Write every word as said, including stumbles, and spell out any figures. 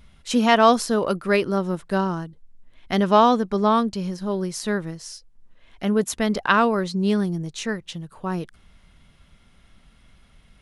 She had also a great love of God, and of all that belonged to his holy service, and would spend hours kneeling in the church in a quiet